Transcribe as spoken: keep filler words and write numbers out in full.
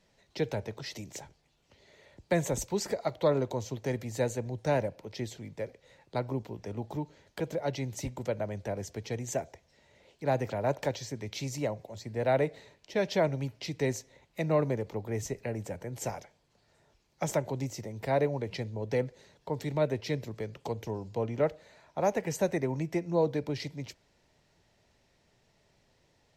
Cetate cu știința. Pence a spus că actualele consultări vizează mutarea procesului de la grupul de lucru către agenții guvernamentale specializate. El a declarat că aceste decizii au în considerare ceea ce a numit, citez, enormele progrese realizate în țară. Asta în condițiile în care un recent model, confirmat de Centrul pentru Controlul Bolilor, arată că Statele Unite nu au depășit nici